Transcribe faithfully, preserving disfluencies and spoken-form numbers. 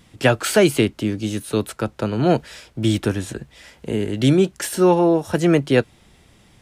逆再生っていう技術を使ったのもビートルズ。えー、リミックスを初めてやっ